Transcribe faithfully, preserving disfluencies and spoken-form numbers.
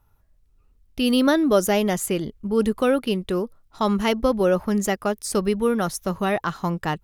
তিনিমান বজাই নাছিল বোধকৰো কিন্তু সম্ভাব্য বৰষুণজাকত ছবিবোৰ নষ্ট হোৱাৰ আশংকাত